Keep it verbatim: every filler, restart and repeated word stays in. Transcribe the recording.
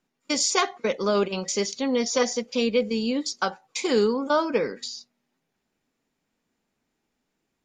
His separate loading system necessitated the use of two loaders.